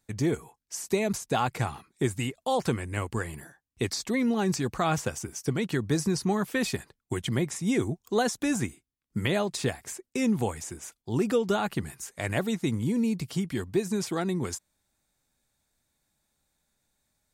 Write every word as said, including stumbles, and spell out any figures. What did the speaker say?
Do. Stamps dot com is the ultimate no-brainer. It streamlines your processes to make your business more efficient, which makes you less busy. Mail checks, invoices, legal documents, and everything you need to keep your business running with